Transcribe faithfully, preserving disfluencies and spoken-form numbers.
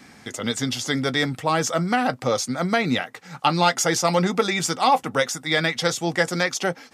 And it's interesting that he implies a mad person, a maniac, unlike, say, someone who believes that after Brexit the N H S will get an extra